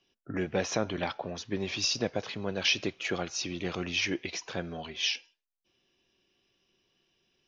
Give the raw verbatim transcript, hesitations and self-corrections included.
Le bassin de l'Arconce bénéficie d'un patrimoine architectural civil et religieux extrêmement riche.